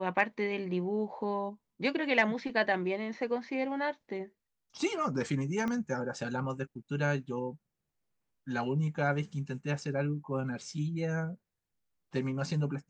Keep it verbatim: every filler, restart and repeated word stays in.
O aparte del dibujo. Yo creo que la música también se considera un arte. Sí, no, definitivamente. Ahora, si hablamos de escultura, yo la única vez que intenté hacer algo con arcilla terminó haciendo plastilina.